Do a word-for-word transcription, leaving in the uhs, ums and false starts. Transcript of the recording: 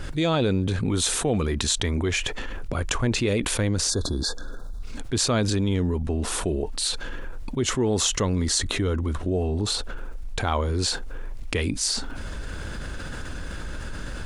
The island was formerly distinguished by twenty-eight famous cities, besides innumerable forts, which were all strongly secured with walls, towers, gates,